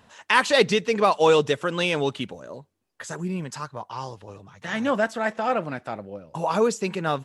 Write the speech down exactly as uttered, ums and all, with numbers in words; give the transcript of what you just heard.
Actually, I did think about oil differently, and we'll keep oil because we didn't even talk about olive oil. My God. I know. That's what I thought of when I thought of oil. Oh, I was thinking of